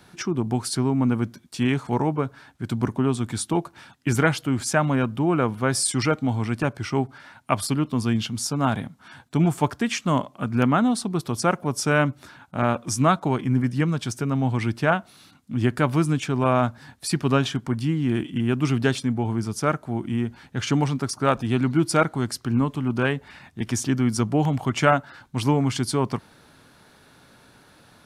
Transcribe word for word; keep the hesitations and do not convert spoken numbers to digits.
Чудо, Бог зцілив мене від тієї хвороби, від туберкульозу кісток, і зрештою вся моя доля, весь сюжет мого життя пішов абсолютно за іншим сценарієм. Тому фактично для мене особисто церква – це знакова і невід'ємна частина мого життя, яка визначила всі подальші події, і я дуже вдячний Богові за церкву. І, якщо можна так сказати, я люблю церкву як спільноту людей, які слідують за Богом, хоча, можливо, ми ще цього